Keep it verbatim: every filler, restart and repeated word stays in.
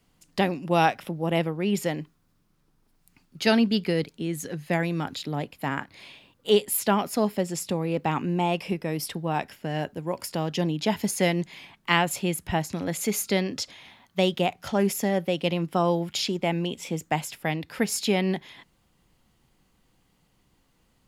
don't work for whatever reason. Johnny Be Good is very much like that. It starts off as a story about Meg, who goes to work for the rock star Johnny Jefferson as his personal assistant. They get closer, they get involved. She then meets his best friend, Christian.